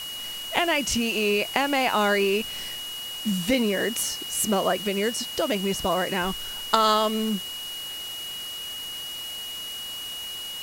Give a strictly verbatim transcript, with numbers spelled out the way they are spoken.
N I T E M A R E. Vineyards. Smell like vineyards. Don't make me spell right now. Um...